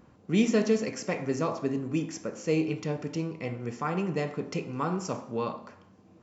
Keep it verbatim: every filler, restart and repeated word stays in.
Researchers expect results within weeks but say interpreting and refining them could take months of work